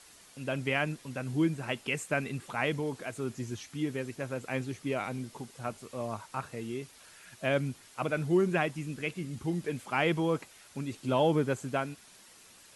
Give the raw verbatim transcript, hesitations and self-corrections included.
Und dann werden, und dann holen sie halt gestern in Freiburg, also dieses Spiel, wer sich das als Einzelspieler angeguckt hat, oh, ach herrje. Ähm, aber dann holen sie halt diesen dreckigen Punkt in Freiburg und ich glaube, dass sie dann